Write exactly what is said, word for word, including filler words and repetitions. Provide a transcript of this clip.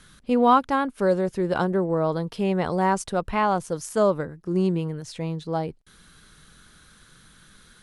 He walked on further through the underworld and came at last to a palace of silver, gleaming in the strange light.